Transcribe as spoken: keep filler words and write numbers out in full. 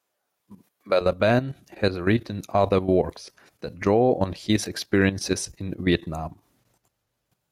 Balaban has written other works that draw on his experiences in Vietnam.